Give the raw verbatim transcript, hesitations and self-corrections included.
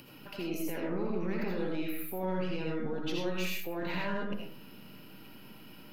jockeys that rode regularly for him were George Fordham